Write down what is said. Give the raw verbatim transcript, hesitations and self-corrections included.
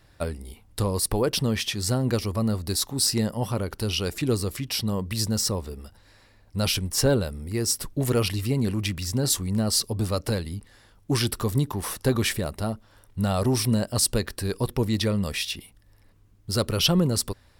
To społeczność zaangażowana w dyskusję o charakterze filozoficzno-biznesowym. Naszym celem jest uwrażliwienie ludzi biznesu i nas, obywateli, użytkowników tego świata, na różne aspekty odpowiedzialności. Zapraszamy na spotkanie.